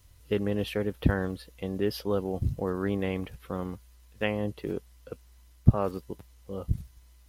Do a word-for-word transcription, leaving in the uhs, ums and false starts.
Administrative terms in this level were renamed from "Than" to "Apostolha".